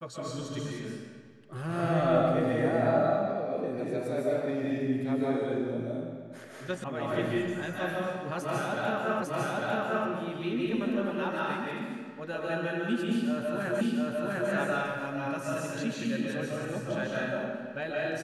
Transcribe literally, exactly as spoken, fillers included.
Ach so, lustig ist. Ah, okay, ja. Das ist jetzt einfach die, die Kabel. Das aber ich finde einfach, du hast das Radkaro, hast das Radkaro, und je weniger man darüber nachdenkt, oder wenn man nicht äh, vorher, nicht, äh, vorher sagt, ähm, das ist eine Geschichte, denn das sollte man noch scheitern, weil